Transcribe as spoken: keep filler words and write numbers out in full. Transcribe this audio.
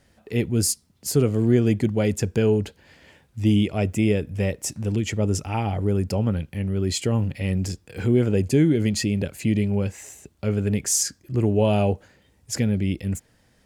It was sort of a really good way to build the idea that the Lucha Brothers are really dominant and really strong, and whoever they do eventually end up feuding with over the next little while is going to be in